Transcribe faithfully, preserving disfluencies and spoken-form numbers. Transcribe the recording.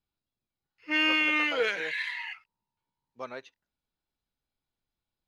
Vou começar a aparecer. Boa noite.